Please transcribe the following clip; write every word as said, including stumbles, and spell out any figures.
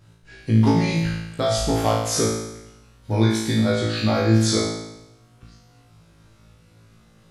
In Gummi lasst man Fatze, man lässt ihn also schmelzen.